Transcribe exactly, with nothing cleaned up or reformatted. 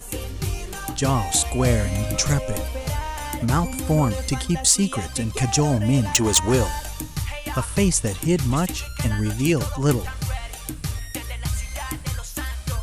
Jaw square and intrepid. Mouth formed to keep secrets and cajole men to his will. A face that hid much and revealed little.